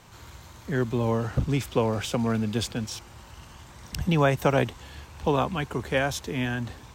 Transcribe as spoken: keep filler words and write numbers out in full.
air blower, leaf blower somewhere in the distance. Anyway, I thought I'd pull out Microcast and